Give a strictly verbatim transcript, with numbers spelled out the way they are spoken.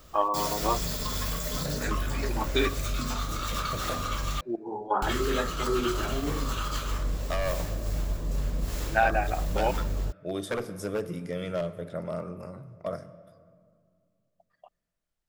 آه في منطقة وعليه لك شوية اه لا لا لا لا. بامبي. وسلطة الزبادي جميلة على فكرة مع المرق.